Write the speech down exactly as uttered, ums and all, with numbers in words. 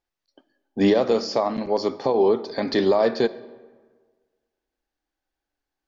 The other son was a poet and delighted